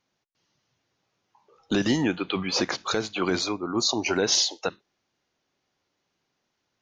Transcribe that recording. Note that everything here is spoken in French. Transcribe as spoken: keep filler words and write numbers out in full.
Les lignes d'autobus express du réseau de Los Angeles sont à